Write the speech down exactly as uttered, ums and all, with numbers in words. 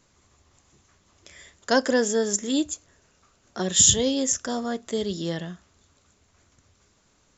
как разозлить йоркширского терьера